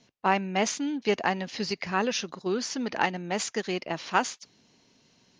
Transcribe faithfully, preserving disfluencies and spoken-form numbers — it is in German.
Beim Messen wird eine physikalische Größe mit einem Messgerät erfasst.